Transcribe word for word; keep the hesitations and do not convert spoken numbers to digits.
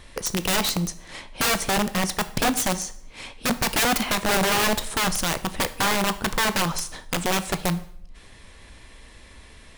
negations held him as with pincers. He had begun to have a wild foresight of her irrevocable loss of love for him.